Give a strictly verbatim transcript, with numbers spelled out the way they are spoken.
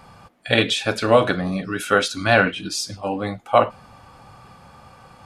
Age heterogamy refers to marriages involving partners.